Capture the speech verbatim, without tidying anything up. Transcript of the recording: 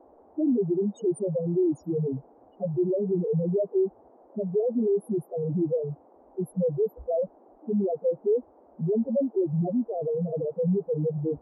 كل مجرم شيخ بانگے اسمه عبداللہ بن امیہ کو حجاج نے سیستان بھیجا. اس نے جس پر حملہ کر کے منتقل کو بھاری کارروائی ادا کرنے پر مجبور